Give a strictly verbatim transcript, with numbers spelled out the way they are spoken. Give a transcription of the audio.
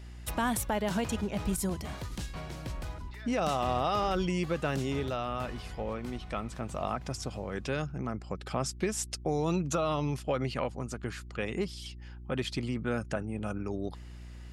Spaß bei der heutigen Episode. Ja, liebe Daniela, ich freue mich ganz, ganz arg, dass du heute in meinem Podcast bist und ähm, freue mich auf unser Gespräch. Heute ist die liebe Daniela Lohr